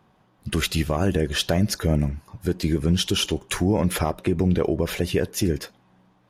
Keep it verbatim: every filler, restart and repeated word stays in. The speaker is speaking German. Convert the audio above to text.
Durch die Wahl der Gesteinskörnung wird die gewünschte Struktur und Farbgebung der Oberfläche erzielt.